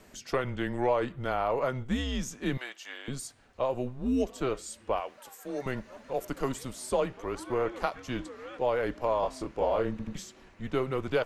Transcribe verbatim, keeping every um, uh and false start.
It's trending right now, and these images of a water spout forming off the coast of Cyprus were captured by a passerby. You don't know the